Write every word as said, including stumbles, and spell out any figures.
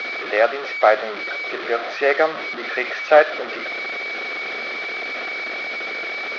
Lehrdienst bei den Gebirgsjägern in die Kriegszeit und die